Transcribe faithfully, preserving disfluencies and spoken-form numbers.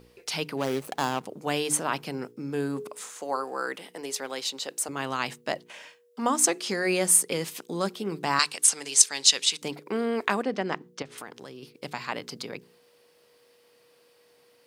takeaways of ways that I can move forward in these relationships in my life. But I'm also curious if looking back at some of these friendships, you think, mm, I would have done that differently if I had it to do it.